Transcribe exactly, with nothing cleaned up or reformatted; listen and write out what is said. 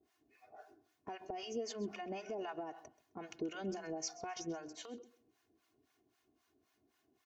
El país és un planell elevat, amb turons en les parts del sud